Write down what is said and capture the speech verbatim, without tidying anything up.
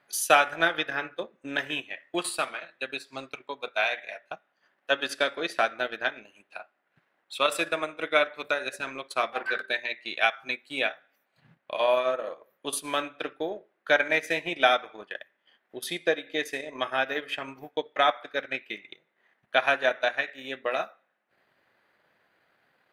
साधना विधान तो नहीं है। उस समय जब इस मंत्र को बताया गया था तब इसका कोई साधना विधान नहीं था। स्वसिद्ध मंत्र का अर्थ होता है, जैसे हम लोग साबर करते हैं कि आपने किया और उस मंत्र को करने से ही लाभ हो जाए, उसी तरीके से महादेव शंभु को प्राप्त करने के लिए कहा जाता है कि ये बड़ा